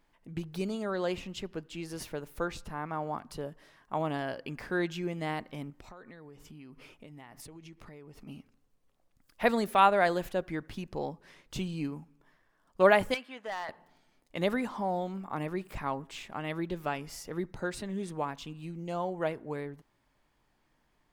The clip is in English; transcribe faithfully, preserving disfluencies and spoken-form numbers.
beginning a relationship with Jesus for the first time, I want to I want to encourage you in that and partner with you in that. So would you pray with me? Heavenly Father, I lift up your people to you. Lord, I thank you that in every home, on every couch, on every device, every person who's watching, you know right where